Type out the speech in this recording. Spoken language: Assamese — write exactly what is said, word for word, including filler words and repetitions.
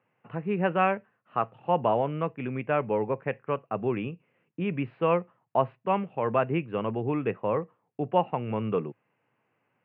আঠাশী হাজাৰ সাতশ বাৱন্ন কিলোমিটাৰ বৰ্গক্ষেত্ৰত আৱৰি ই বিশ্বৰ অষ্টম সৰ্বাধিক জনবহুল দেশৰ উপসংমণ্ডলো।